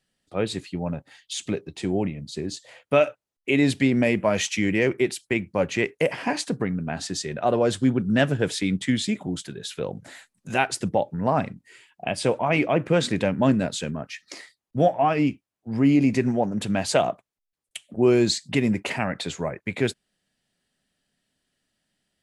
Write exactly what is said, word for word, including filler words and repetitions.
suppose, if you want to split the two audiences. But it is being made by a studio. It's big budget. It has to bring the masses in. Otherwise, we would never have seen two sequels to this film. That's the bottom line. Uh, so I, I personally don't mind that so much. What I really didn't want them to mess up was getting the characters right, because